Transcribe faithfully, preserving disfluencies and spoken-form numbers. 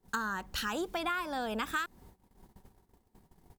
ไถไปได้เลยนะคะ